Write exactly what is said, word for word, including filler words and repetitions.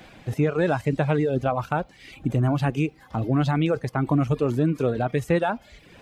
de cierre, la gente ha salido de trabajar y tenemos aquí algunos amigos que están con nosotros dentro de la pecera